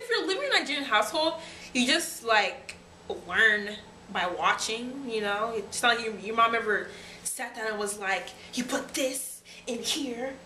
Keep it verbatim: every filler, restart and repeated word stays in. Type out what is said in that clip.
If you're living in a Nigerian household, you just like learn by watching, you know. It's not like your, your mom ever sat down and was like, you put this in here